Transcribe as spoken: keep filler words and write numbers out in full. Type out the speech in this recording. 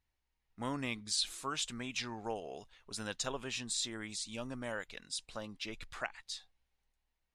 Moenig's first major role was in the television series "Young Americans", playing Jake Pratt.